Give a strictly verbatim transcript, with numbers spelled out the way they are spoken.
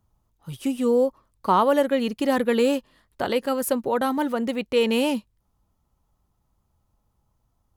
ஐயையோ, காவலர்கள் இருக்கிறார்களே, தலைக்கவசம் போடாமல் வந்து விட்டேனே.